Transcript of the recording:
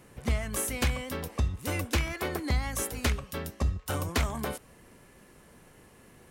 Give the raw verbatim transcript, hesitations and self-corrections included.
Dancing, they're getting nasty around the